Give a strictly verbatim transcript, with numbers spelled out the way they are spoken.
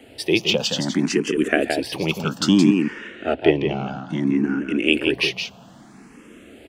state chess championship that we've had since twenty thirteen up in, uh, in, uh, in Anchorage.